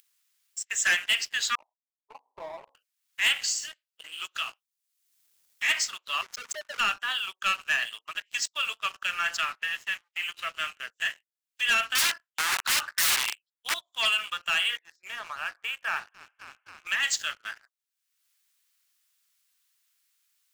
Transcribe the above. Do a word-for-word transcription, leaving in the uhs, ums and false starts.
इसके सिंटैक्स के साथ एक्स लुकअप एक्स लुकअप सबसे पहले आता है लुकअप वैल्यू, मतलब किसको लुकअप करना चाहते हैं, जैसे लुकअप हम करते हैं। फिर आता है वो कॉलम बताइए जिसमें हमारा डेटा मैच करना है।